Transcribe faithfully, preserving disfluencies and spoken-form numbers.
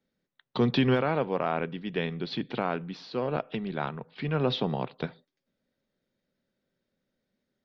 Continuerà a lavorare dividendosi tra Albissola e Milano fino alla sua morte.